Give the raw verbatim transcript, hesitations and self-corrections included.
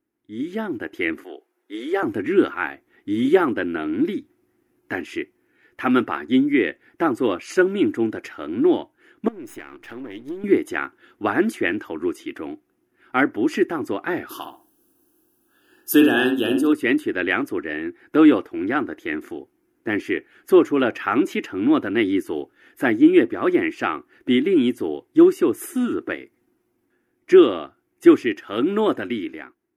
一样的天赋，一样的热爱，一样的能力，但是他们把音乐当作生命中的承诺，梦想成为音乐家，完全投入其中，而不是当作爱好。虽然研究选曲的两组人都有同样的天赋，但是做出了长期承诺的那一组，在音乐表演上比另一组优秀四倍。这就是承诺的力量。